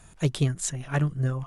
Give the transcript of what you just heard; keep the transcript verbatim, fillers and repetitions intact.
I can't say. I don't know.